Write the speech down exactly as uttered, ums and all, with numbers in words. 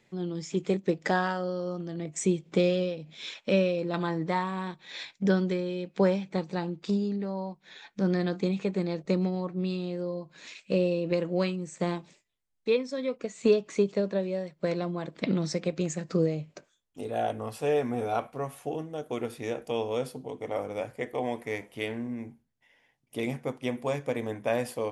donde no existe el pecado, donde no existe eh, la maldad, donde puedes estar tranquilo, donde no tienes que tener temor, miedo, eh, vergüenza. Pienso yo que sí existe otra vida después de la muerte. No sé qué piensas tú de esto. Mira, no sé, me da profunda curiosidad todo eso, porque la verdad es que como que quién, quién, espe- quién puede experimentar eso.